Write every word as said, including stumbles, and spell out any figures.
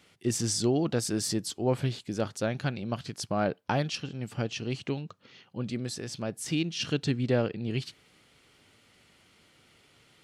ist es so, dass es jetzt oberflächlich gesagt sein kann, ihr macht jetzt mal einen Schritt in die falsche Richtung und ihr müsst erst mal zehn Schritte wieder in die richtige